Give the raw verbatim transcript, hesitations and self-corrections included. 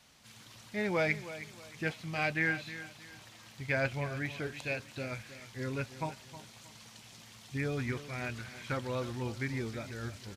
Anyway, just some ideas. If you guys want to research that uh, airlift pump deal, you'll find several other little videos out there.